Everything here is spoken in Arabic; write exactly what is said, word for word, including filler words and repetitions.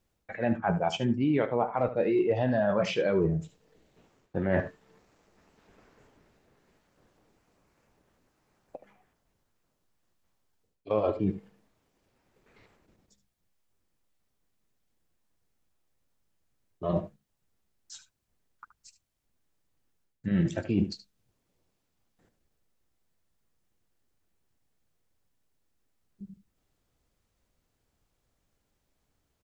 كلام حد، عشان دي يعتبر حركه ايه، اهانه وحشه قوي يعني. تمام. اه اكيد. اه. امم اكيد.